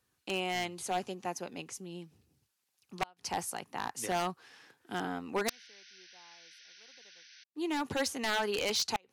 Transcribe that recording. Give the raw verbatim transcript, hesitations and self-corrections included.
And so I think that's what makes me love tests like that. Yeah. So um, we're going to share with you guys a little bit of a, you know, personality-ish type